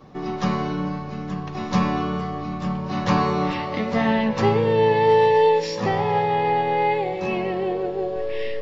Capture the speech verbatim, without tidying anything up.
And I wish that you